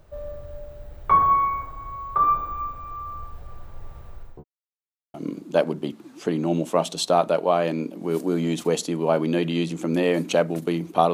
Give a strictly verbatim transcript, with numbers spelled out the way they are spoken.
Um, that would be pretty normal for us to start that way, and we'll, we'll use Westy the way we need to use him from there, and Chad will be part of